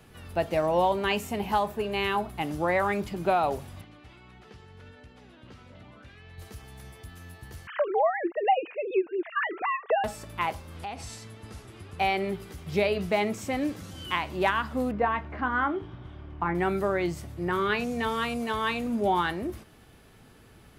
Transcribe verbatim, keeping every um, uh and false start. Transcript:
but they're all nice and healthy now and raring to go. Us at S N J Benson at yahoo dot com. Our number is nine nine nine one,